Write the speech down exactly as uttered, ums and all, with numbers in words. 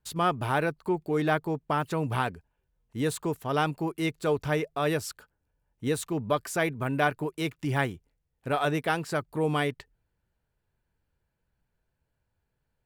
समा भारतको कोइलाको पाँचौँ भाग, यसको फलामको एक चौथाइ अयस्क, यसको बक्साइट भण्डारको एक तिहाइ र अधिकांश क्रोमाइट।